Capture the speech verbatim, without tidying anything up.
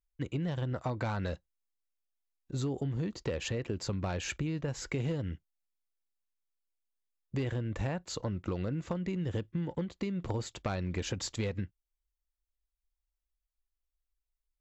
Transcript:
inneren Organe. So umhüllt der Schädel zum Beispiel das Gehirn, während Herz und Lungen von den Rippen und dem Brustbein geschützt werden.